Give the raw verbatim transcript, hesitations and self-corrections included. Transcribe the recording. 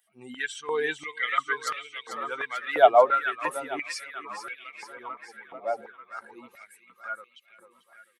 Y eso es lo que habrán pensado en la Comunidad de Madrid a la hora de decidir si promover la región como lugar de rodaje y facilitar a los